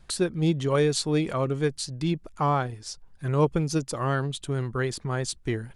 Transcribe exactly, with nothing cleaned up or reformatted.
looks at me joyously out of its deep eyes, and opens its arms to embrace my spirit.